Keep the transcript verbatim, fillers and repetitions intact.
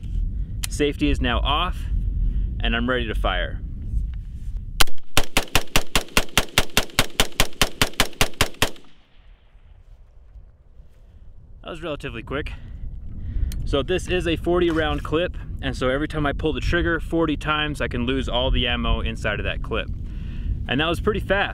Safety is now off, and I'm ready to fire. That was relatively quick. So this is a forty round clip, and so every time I pull the trigger forty times, I can lose all the ammo inside of that clip. And that was pretty fast.